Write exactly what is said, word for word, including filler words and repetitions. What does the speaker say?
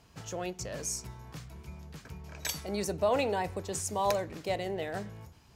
joint is. And use a boning knife, which is smaller, to get in there.